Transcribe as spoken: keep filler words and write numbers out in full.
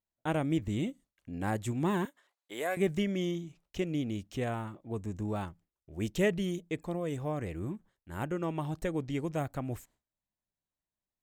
Aramithi na Jumaa ya gĩthimi kĩnini kĩa gũthuthua. Wikendi ĩkorwo ĩhoreru na andũ no mahote gũthiĩ gũthaka mũbira